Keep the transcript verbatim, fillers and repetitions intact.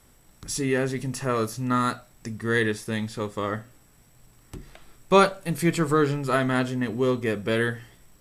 See, as you can tell, it's not the greatest thing so far. But in future versions, I imagine it will get better.